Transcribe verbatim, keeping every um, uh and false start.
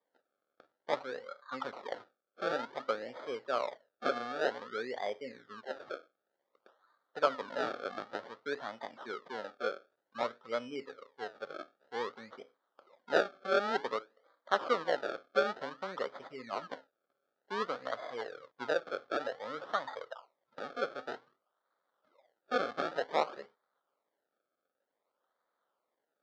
但是很可惜啊，因为他本人介绍二零一二年由于癌症已经得手，这段本人呢还是非常感谢这样的毛主席列的获得的所有贡献。那这列的他现在的编程风格其实有两种，第一种呢是比较简单的人上手的文字速度，这种方式超水。